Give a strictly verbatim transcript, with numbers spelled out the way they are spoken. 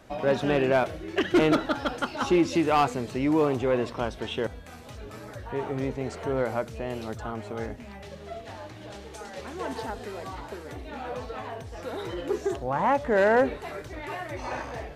Reg made it up. And she, she's awesome, so you will enjoy this class for sure. Who, who do you think's cooler, Huck Finn or Tom Sawyer? I'm on chapter like three. So. Slacker!